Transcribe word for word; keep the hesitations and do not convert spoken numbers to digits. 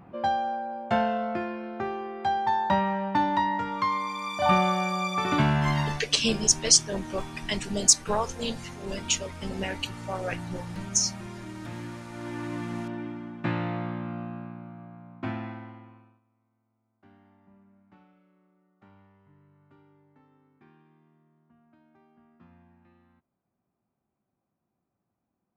It became his best-known book and remains broadly influential in American far-right movements.